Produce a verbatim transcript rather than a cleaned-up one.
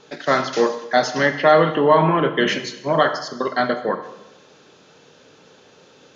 Transport has made travel to warmer locations more accessible and affordable.